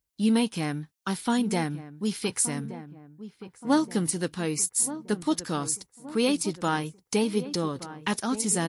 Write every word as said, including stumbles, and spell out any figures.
You make 'em, I find 'em, we fix 'em. Welcome to The Posts, the podcast, created by David Dodd at Artisan